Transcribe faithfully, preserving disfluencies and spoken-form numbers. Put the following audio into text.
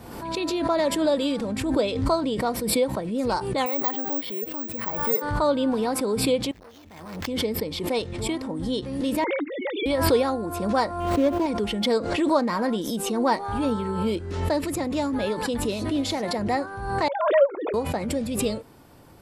甚至爆料出了李雨桐出轨后，李告诉薛怀孕了，两人达成共识放弃孩子后，李母要求薛支付一百万精神损失费，薛同意，李家约索要五千万，薛再度声称如果拿了李一千万，愿意入狱，反复强调没有骗钱，并晒了账单，还有反转剧情。